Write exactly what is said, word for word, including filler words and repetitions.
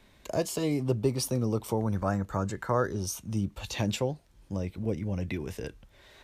I'd say the biggest thing to look for when you're buying a project car is the potential, like what you want to do with it.